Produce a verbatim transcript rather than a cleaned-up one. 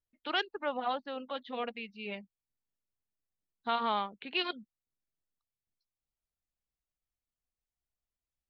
तुरंत प्रभाव से उनको छोड़ दीजिए। हाँ हाँ, क्योंकि वो